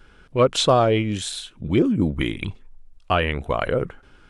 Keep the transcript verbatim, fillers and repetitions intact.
"What size will you be?" I inquired.